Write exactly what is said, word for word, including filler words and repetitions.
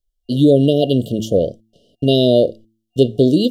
you are not in control. Now, the belief